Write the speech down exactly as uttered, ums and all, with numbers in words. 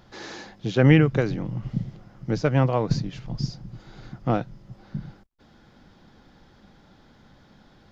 J'ai jamais eu l'occasion. Mais ça viendra aussi, je pense. Ouais.